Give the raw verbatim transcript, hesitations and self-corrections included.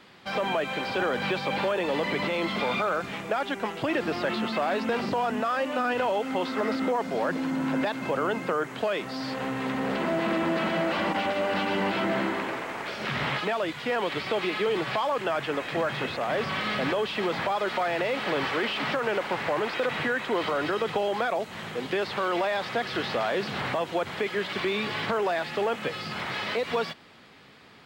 Some might consider a disappointing Olympic Games for her. Nadja completed this exercise, then saw a nine nine oh posted on the scoreboard, and that put her in third place. Nellie Kim of the Soviet Union followed Nadja in the floor exercise, and though she was bothered by an ankle injury, she turned in a performance that appeared to have earned her the gold medal in this, her last exercise of what figures to be her last Olympics. It was